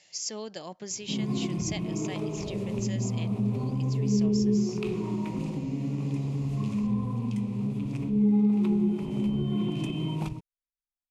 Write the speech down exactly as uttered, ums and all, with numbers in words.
So the opposition should set aside its differences and pool its resources.